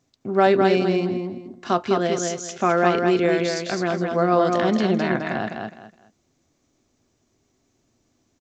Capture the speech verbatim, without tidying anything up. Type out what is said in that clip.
right-wing, populist, far-right leaders around the world and in America.